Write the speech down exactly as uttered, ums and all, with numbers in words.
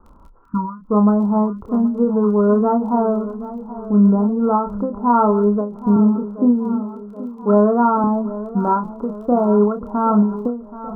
While my head turns riverward I held, when many lofty towers I seem to see, whereat I, master, say, what town is this?